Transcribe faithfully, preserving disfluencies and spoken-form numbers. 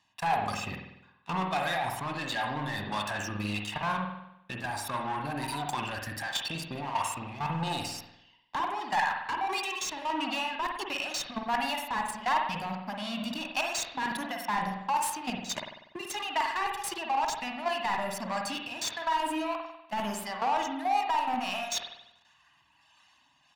تر باشه. اما برای افراد جوان با تجربه کم به دست آوردن این قدرت تشخیص به این آسونی‌ها نیست. قبولم، اما میدونی شما میگه وقتی به عشق به عنوان یه فضیلت نگاه کنی دیگه عشق محدود به فرد خاصی نمیشه. میتونی به هر کسی که باهاش به نوعی در ارتباطی عشق بورزی و در ازدواج نوع بیان عشق